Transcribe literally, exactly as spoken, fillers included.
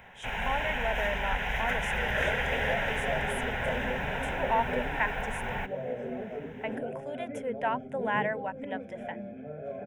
She pondered whether or not honesty should take the place of deceit, too often practiced in women, and concluded to adopt the latter weapon of defense.